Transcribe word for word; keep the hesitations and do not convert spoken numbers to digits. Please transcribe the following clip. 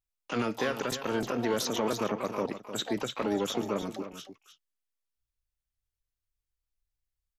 En el teatre es presenten diverses obres de repertori, escrites per diversos dramaturgs.